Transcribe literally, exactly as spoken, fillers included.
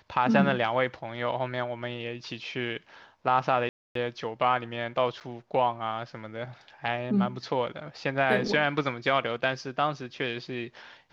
爬山的两位朋友，嗯、后面我们也一起去拉萨的一些酒吧里面到处逛啊什么的，还蛮不错的。嗯、现在虽然不怎么交流，但是当时确实是